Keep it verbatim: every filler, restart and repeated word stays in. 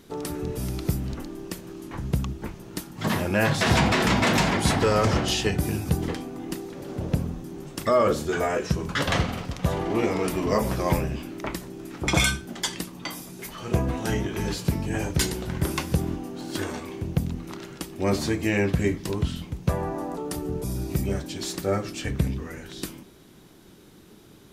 And that's some stuffed chicken. Oh, it's delightful. What I'm gonna do, I'm gonna put a plate of this together. So, once again, peoples, you got your stuffed chicken breast.